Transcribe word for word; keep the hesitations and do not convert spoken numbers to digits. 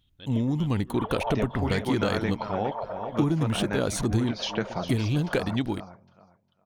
മൂന്ന് മണിക്കൂർ കഷ്ടപ്പെട്ടുണ്ടാക്കിയതായിരുന്നു. ഒരു നിമിഷത്തെ അശ്രദ്ധയിൽ എല്ലാം കരിഞ്ഞുപോയി.